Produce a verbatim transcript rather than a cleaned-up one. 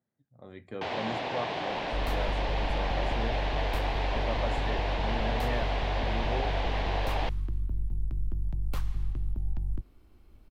avec euh, plein d'espoir que ça va passer. Ça va pas passer de la manière.